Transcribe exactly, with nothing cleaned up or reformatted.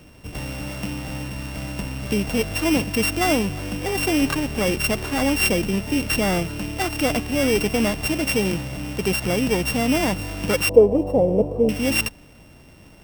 Stupid panic display. Also incorporates a power saving feature. After a period of inactivity, the display will turn off, but still retain the previous